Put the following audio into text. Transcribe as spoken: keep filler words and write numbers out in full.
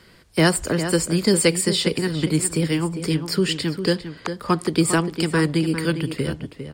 Erst als das niedersächsische Innenministerium dem zustimmte, konnte die Samtgemeinde gegründet werden.